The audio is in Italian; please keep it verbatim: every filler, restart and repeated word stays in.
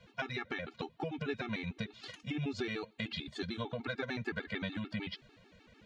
ha riaperto completamente il museo egizio. Dico completamente perché negli ultimi